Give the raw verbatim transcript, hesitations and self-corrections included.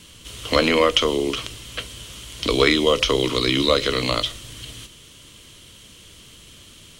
when you are told, the way you are told, whether you like it or not.